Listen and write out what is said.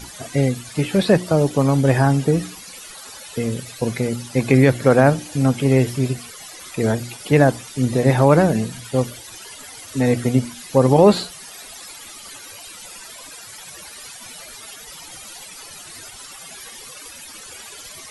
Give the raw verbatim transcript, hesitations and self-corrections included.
Eh, que yo haya estado con hombres antes, eh, porque he querido explorar, no quiere decir que, que quiera interés ahora. Eh, yo me definí por vos.